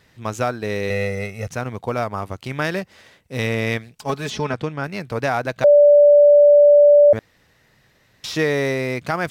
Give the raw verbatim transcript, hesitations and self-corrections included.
מזל יצאנו מכל המאבקים האלה. עוד איזשהו נתון מעניין, אתה יודע, עד הכ... שכמה